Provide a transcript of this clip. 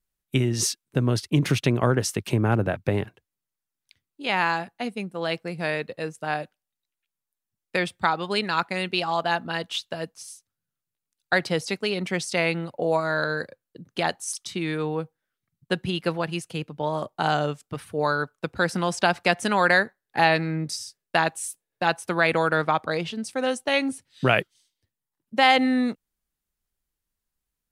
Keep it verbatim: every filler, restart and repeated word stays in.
is the most interesting artist that came out of that band. Yeah, I think the likelihood is that there's probably not going to be all that much that's artistically interesting or gets to the peak of what he's capable of before the personal stuff gets in order. And that's that's the right order of operations for those things. Right. Then